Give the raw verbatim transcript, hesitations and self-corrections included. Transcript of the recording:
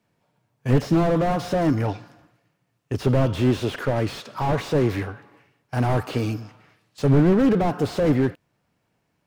It's not about Samuel. It's about Jesus Christ, our Savior and our King. So when we read about the Savior,